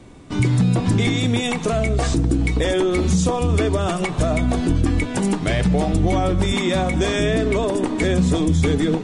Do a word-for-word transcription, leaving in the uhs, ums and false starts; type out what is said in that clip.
Y mientras el sol levanta, me pongo al día de lo que sucedió.